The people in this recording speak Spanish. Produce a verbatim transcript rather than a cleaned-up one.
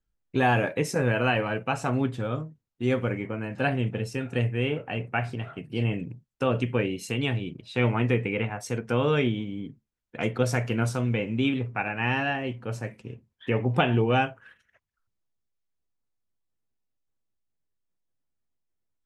Claro, eso es verdad, igual pasa mucho, digo, porque cuando entras en impresión tres D hay páginas que tienen todo tipo de diseños y llega un momento que te querés hacer todo y hay cosas que no son vendibles para nada y cosas que te ocupan lugar.